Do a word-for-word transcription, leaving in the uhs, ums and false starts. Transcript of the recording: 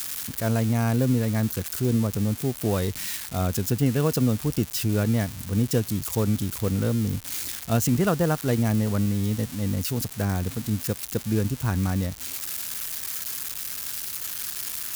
การรายงานเริ่มมีรายงานเกิดขึ้นว่าจำนวนผู้ป่วยจนจริงๆเรียกว่าจำนวนผู้ติดเชื้อเนี่ยวันนี้เจอกี่คนกี่คนเริ่มมีสิ่งที่เราได้รับรายงานในวันนี้ในในในช่วงสัปดาห์หรือจริงๆเกือบเกือบเดือนที่ผ่านมาเนี่ย